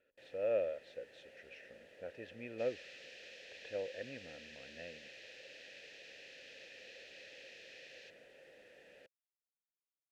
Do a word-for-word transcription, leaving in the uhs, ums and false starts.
Sir, said Sir Tristram, that is me loath to tell any man my name.